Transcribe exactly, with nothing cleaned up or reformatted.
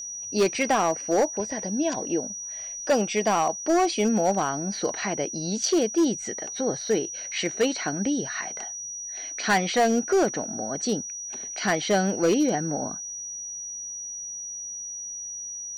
也知道佛菩萨的妙用，更知道波旬魔王所派的一切弟子的作祟是非常厉害的，产生各种魔境，产生违缘魔。